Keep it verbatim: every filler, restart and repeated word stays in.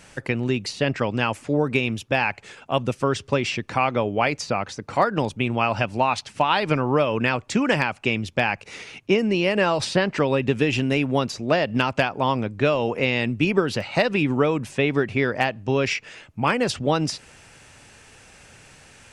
American League Central, now four games back of the first-place Chicago White Sox. The Cardinals, meanwhile, have lost five in a row, now two and a half games back in the N L Central, a division they once led not that long ago. And Bieber's a heavy road favorite here at Busch, minus one.